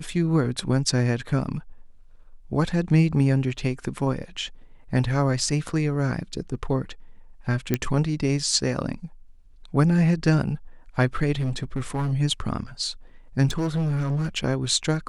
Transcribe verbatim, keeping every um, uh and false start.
a few words whence I had come, what had made me undertake the voyage, and how I safely arrived at the port after twenty days' sailing. When I had done, I prayed him to perform his promise, and told him how much I was struck